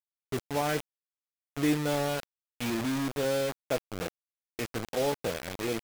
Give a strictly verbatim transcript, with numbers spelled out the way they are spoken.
His wife, Lina Louisa Sutherland, is an author and